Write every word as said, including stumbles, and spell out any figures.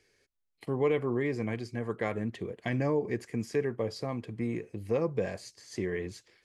for whatever reason, I just never got into it. I know it's considered by some to be the best series,